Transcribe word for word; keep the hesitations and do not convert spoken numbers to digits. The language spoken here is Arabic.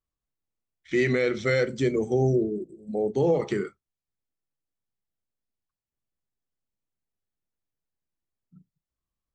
فيميل فيرجن وهو موضوع كده.